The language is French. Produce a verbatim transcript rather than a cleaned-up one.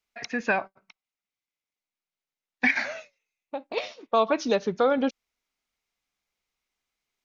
C'est ça. Bah, en fait, il a fait pas mal de